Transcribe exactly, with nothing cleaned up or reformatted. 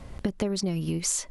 But there was no use.